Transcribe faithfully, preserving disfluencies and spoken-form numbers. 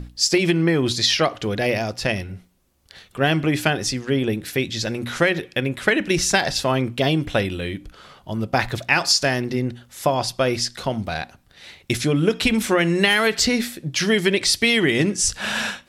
Stephen Mills, Destructoid, eight out of ten. Grand Blue Fantasy Relink features an, incred- an incredibly satisfying gameplay loop on the back of outstanding, fast-paced combat. If you're looking for a narrative-driven experience,